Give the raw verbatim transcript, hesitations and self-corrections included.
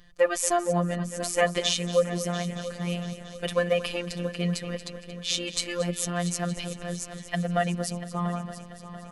There was some woman who said that she would resign her claim, but when they came to look into it, she too had signed some papers, and the money was all gone.